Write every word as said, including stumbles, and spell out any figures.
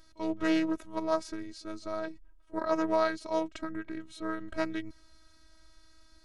Obey with velocity, says I, for otherwise alternatives are impending.